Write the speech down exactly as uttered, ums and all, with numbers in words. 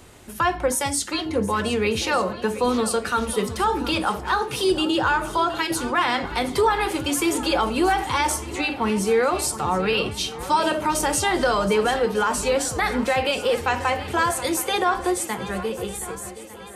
five percent screen-to-body ratio. The phone also comes with twelve gig of L P D D R four times RAM and two hundred fifty-six gig of U F S three point oh storage. For the processor though, they went with last year's Snapdragon eight fifty-five Plus instead of the Snapdragon eight sixty.